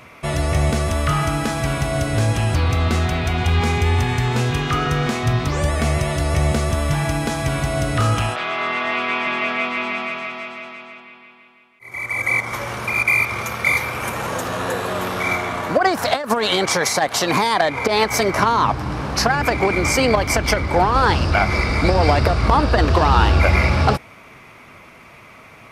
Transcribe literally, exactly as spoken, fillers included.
What if every intersection had a dancing cop? Traffic wouldn't seem like such a grind, more like a bump and grind.